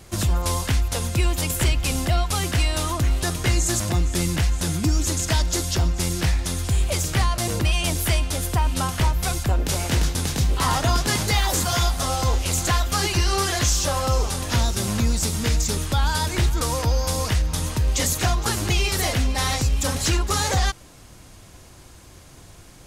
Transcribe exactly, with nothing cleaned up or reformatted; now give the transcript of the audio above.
The music's taking over you. The bass is pumping, the music's got you jumping. It's driving me insane, can't stop my heart from thumping. Out on the dance floor, oh, it's time for you to show how the music makes your body flow. Just come with me tonight, don't you put up.